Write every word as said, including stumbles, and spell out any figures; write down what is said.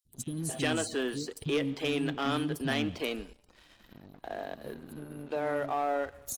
Genesis eighteen and nineteen. Uh, there are